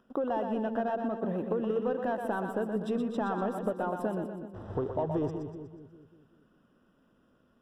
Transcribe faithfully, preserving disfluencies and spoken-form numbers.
को लागि नकारात्मक रहेको लेबरका सांसद जिम चामर्स बताउँछन्।